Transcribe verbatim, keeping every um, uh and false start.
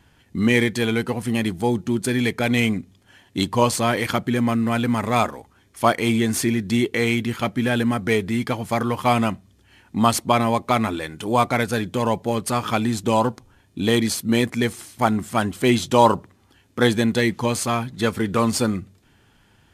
mme re telelwe ke go fenya divoutu tse di lekaneng. ICOSA e gapile manno a le mararo fa A N C le D A di gapile a le mabedi ka go farologana. Masepala wa Kanaland o akaretsa ditoropo tsa Galisdorp, Ladysmith le Van Van Veensdorp. President ICOSA Jeffrey Donson